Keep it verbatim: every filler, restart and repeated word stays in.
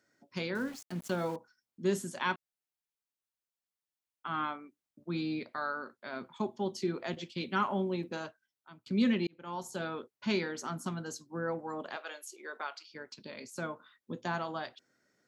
payers. And so this is um, we are uh, hopeful to educate not only the um, community, but also payers on some of this real world evidence that you're about to hear today. So with that, I'll let